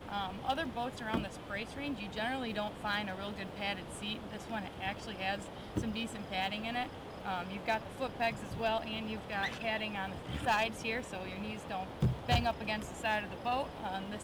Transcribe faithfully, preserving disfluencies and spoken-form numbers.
Um, other boats around this price range, you generally don't find a real good padded seat. This one actually has some decent padding in it. Um, you've got the foot pegs as well, and you've got padding on the sides here, so your knees don't bang up against the side of the boat. Um, this